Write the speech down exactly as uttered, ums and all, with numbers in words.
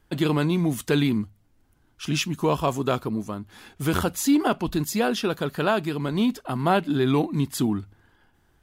הגרמנים מובטלים, שליש מכוח העבודה כמובן, וחצי מהפוטנציאל של הכלכלה הגרמנית עמד ללא ניצול.